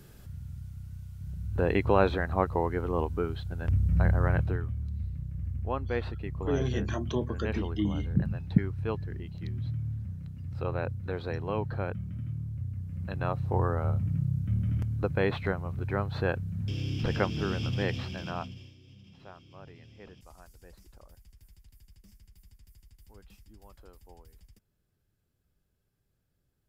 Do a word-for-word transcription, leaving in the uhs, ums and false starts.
the equalizer in hardcore will give it a little boost, and then I, I run it through one basic equalizer, initial equalizer, and then two filter E Qs, so that there's a low cut enough for uh, the bass drum of the drum set to come through in the mix and not sound muddy and hidden behind the bass guitar, which you want to avoid.